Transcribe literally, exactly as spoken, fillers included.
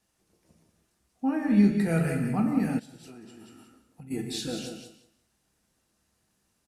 Why are you carrying money? Asked the soldier when he had settled.